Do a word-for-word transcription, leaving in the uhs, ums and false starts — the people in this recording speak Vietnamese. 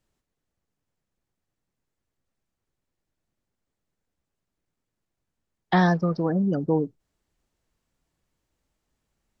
À rồi rồi em hiểu rồi.